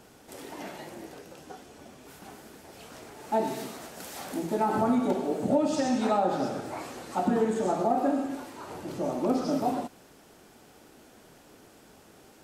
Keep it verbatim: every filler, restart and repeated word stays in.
Allez, maintenant Juanito au prochain virage, appelez-le sur la droite, ou sur la gauche, peu importe.